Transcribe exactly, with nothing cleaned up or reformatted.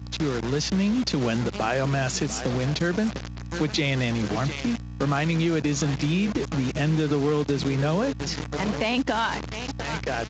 You are listening to When the Biomass Hits the Wind Turbine with Jay and Annie Warmke, reminding you it is indeed the end of the world as we know it. And thank God. Thank God.